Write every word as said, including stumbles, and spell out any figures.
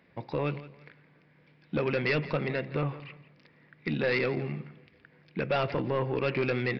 وقال: لو لم يبق من الدهر إلا يوم لبعث الله رجلا من